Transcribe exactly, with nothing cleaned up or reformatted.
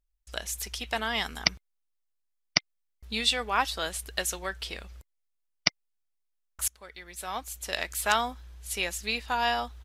list to keep an eye on them. Use your watch list as a work queue. Export your results to Excel, C S V file,